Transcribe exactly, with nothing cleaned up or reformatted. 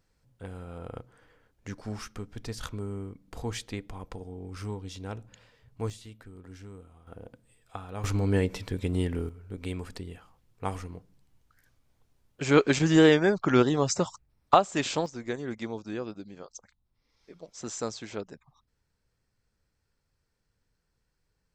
Euh, du coup, je peux peut-être me projeter par rapport au jeu original. Moi, je dis que le jeu a, a largement mérité de gagner le, le Game of the Year. Largement. Je, je dirais même que le remaster a ses chances de gagner le Game of the Year de deux mille vingt-cinq. Mais bon, ça c'est un sujet à débat.